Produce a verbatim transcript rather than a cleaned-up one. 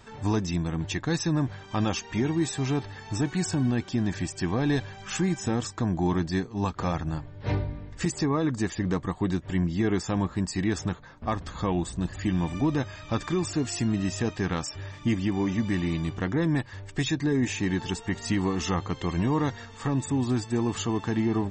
Владимиром Чекасиным, а наш первый сюжет записан на кинофестивале в швейцарском городе Локарно. Фестиваль, где всегда проходят премьеры самых интересных артхаусных фильмов года, открылся в семидесятый раз, и в его юбилейной программе впечатляющая ретроспектива Жака Турнера, француза, сделавшего карьеру в